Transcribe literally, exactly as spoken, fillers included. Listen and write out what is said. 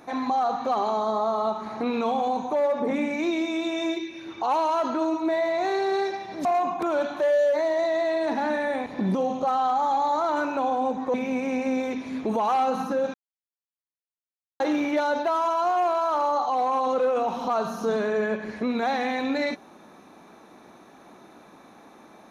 मकानों को भी आग में झोंकते हैं, दुकानों को वास्ते सैयदा और हसनैन